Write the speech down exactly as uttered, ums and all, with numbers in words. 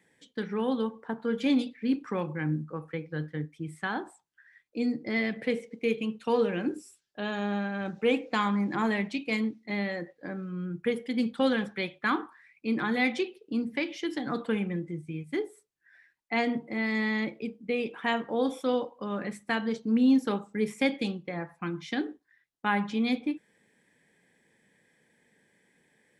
the role of pathogenic reprogramming of regulatory T cells in uh, precipitating tolerance, uh, breakdown in allergic and uh, um, precipitating tolerance breakdown in allergic, infectious, and autoimmune diseases. And uh, it, they have also uh, established means of resetting their function by genetic